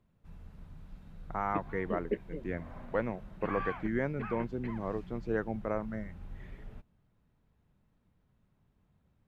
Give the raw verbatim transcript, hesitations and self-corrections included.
Ah, ok, vale, te entiendo. Bueno, por lo que estoy viendo, entonces mi mejor opción sería comprarme